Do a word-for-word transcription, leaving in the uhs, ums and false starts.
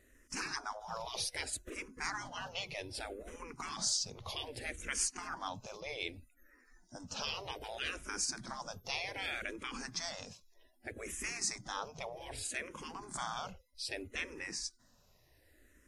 Tana Orloskas Pimpero Arnigens a woon goss in Conte Fristorm al Delene, and Tana Balathas to draw the Dera and Dohajeth, a Guithesitan the war sin column var, sin Dennis.